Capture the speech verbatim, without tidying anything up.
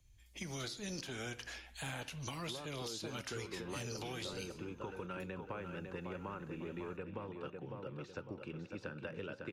He was interred at Mars Hill Cemetery in Boise. Kokonainen paimenten ja maanviljelijöiden valtakunta, missä kukin isäntä elätti